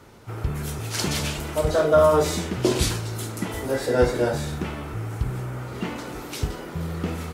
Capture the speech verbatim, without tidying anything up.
깜짝 나시. 다시 다시 다시.